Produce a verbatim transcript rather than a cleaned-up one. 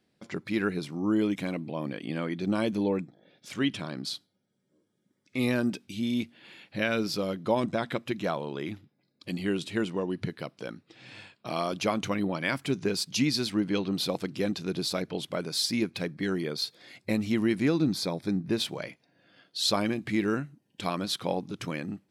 after Peter has really kind of blown it. You know, he denied the Lord three times, and he has uh, gone back up to Galilee, and here's here's where we pick up then. Uh, John twenty-one, after this, Jesus revealed himself again to the disciples by the Sea of Tiberias, and he revealed himself in this way. Simon Peter, Thomas, called the twin,